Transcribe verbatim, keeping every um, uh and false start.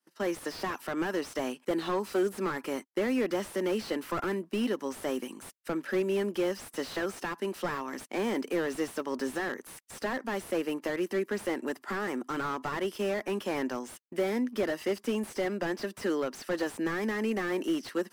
Place to shop for Mother's Day, then Whole Foods Market. They're your destination for unbeatable savings. From premium gifts to show-stopping flowers and irresistible desserts. Start by saving thirty-three percent with Prime on all body care and candles. Then get a fifteen stem bunch of tulips for just nine ninety-nine each with